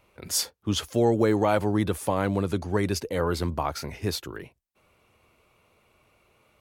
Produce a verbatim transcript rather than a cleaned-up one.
whose four-way rivalry defined one of the greatest eras in boxing history.